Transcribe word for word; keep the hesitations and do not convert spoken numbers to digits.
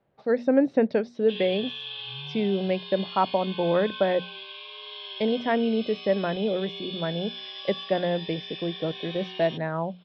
offer some incentives to the banks to make them hop on board, but anytime you need to send money or receive money, it's going to basically go through this FedNow